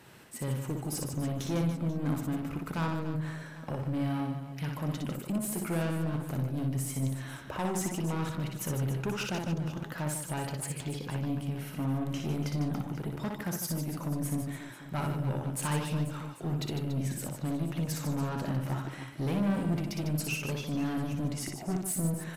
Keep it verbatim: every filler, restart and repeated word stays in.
sehr Fokus auf meinen Klienten, auf mein Programm, auch mehr ja, Content auf Instagram, habe dann hier ein bisschen Pause gemacht, möchte jetzt aber wieder durchstarten im Podcast, weil tatsächlich einige Frauen, Klientinnen auch über den Podcast zu mir gekommen sind, war irgendwo auch ein Zeichen und irgendwie ist es auch mein Lieblingsformat, einfach länger über die Themen zu sprechen, ja, nicht nur diese kurzen